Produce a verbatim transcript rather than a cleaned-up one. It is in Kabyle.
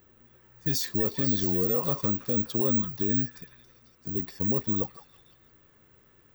Tisekwa timezwura atent-a ttwaldint deg tmurt n Leqṭ.